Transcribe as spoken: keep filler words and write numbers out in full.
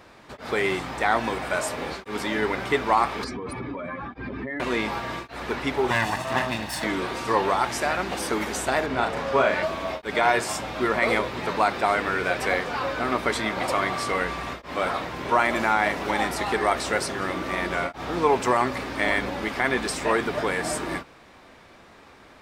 played Download Festival. It was a year when Kid Rock was supposed to play. Apparently, the people there were threatening to throw rocks at him, so we decided not to play. The guys, we were hanging out with the Black Dahlia Murder that day. I don't know if I should even be telling the story, but Brian and I went into Kid Rock's dressing room, and uh, we were a little drunk, and we kind of destroyed the place.